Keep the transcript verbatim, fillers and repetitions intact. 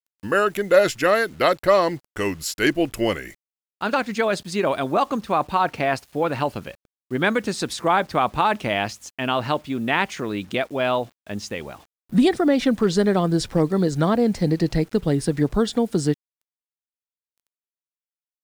American Giant dot com, code staple twenty. I'm Doctor Joe Esposito, and welcome to our podcast, For the Health of It. Remember to subscribe to our podcasts, and I'll help you naturally get well and stay well. The information presented on this program is not intended to take the place of your personal physician.